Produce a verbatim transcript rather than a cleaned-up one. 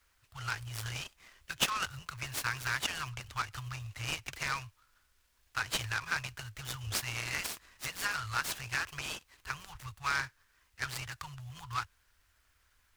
của lại nhì giấy được cho là ứng cử viên sáng giá cho dòng điện thoại thông minh thế hệ tiếp theo. Tại triển lãm hàng điện tử tiêu dùng xê e ét diễn ra ở Las Vegas, Mỹ tháng một vừa qua, lờ giê đã công bố một đoạn